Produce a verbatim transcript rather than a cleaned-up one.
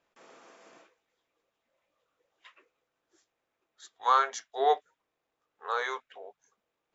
спанч боб на ютуб